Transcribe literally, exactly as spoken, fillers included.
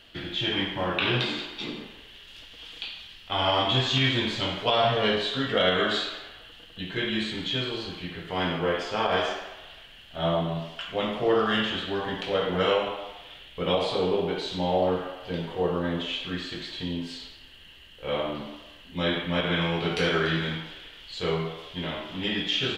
The chipping part of this. I'm just using some flathead screwdrivers. You could use some chisels if you could find the right size. Um, one quarter inch is working quite well, but also a little bit smaller than quarter inch, three sixteenths. Um, might, might have been a little bit better even. So, you know, you need a chisel.